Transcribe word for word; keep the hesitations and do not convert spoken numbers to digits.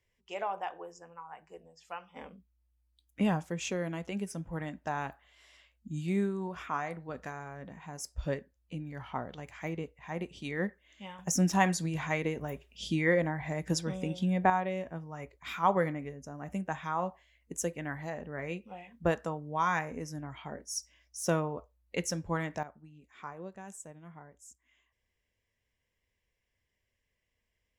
get all that wisdom and all that goodness from him. Yeah, for sure. And I think it's important that you hide what God has put in your heart. Like hide it, hide it here. Yeah. Sometimes we hide it like here in our head because we're mm. thinking about it of like how we're going to get it done. I think the how, it's like in our head, right? Right. But the why is in our hearts. So it's important that we hide what God said in our hearts.